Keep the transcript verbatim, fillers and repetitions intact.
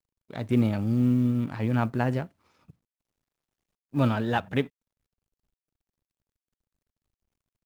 tiene un, hay una playa. Bueno, la, pri-